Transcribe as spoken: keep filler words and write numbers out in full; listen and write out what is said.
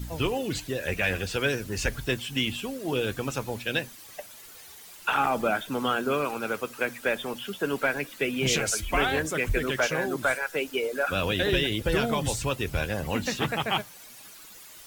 douze? Qui, elle recevait, mais ça coûtait-tu des sous? Euh, comment ça fonctionnait? Ah, ben à ce moment-là, on n'avait pas de préoccupation dessus. C'était nos parents qui payaient. J'espère que ça coûtait que nos, quelque parents, chose. nos parents payaient. Là. Ben oui, ils hey, payent, ils payent encore pour toi, tes parents. On le sait.